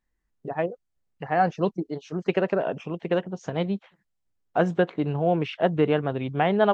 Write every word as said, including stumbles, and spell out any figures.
دي حقيقة. دي حقيقة. انشيلوتي انشيلوتي كده كده انشيلوتي كده كده السنة دي اثبت لي ان هو مش قد ريال مدريد، مع ان انا